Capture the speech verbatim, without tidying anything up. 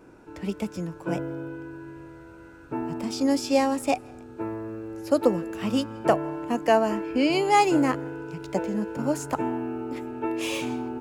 鳥たちの声。私の幸せ。外はカリッと、中はふんわりな焼きたてのトースト。